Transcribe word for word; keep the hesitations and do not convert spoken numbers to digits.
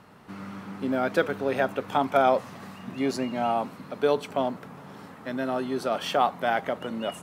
You know, I typically have to pump out using um, a bilge pump, and then I'll use a shop vac up in the